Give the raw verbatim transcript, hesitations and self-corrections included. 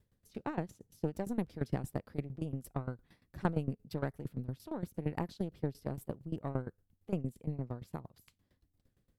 to us. So it doesn't appear to us that created beings are coming directly from their source, but it actually appears to us that we are things in and of ourselves.